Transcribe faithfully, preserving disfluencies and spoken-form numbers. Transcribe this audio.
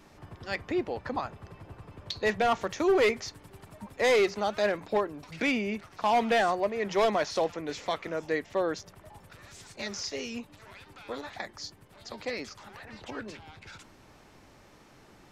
Like, people, come on. They've been off for two weeks. A, it's not that important. B, calm down. Let me enjoy myself in this fucking update first. And C, relax. It's okay. It's not that important.